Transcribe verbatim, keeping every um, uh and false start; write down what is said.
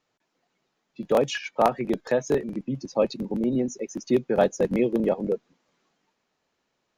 Die deutschsprachige Presse im Gebiet des heutigen Rumäniens existiert bereits seit mehreren Jahrhunderten.